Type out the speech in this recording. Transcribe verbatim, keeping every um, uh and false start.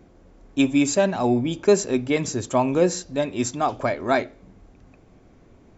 if we send our weakest against the strongest then it's not quite right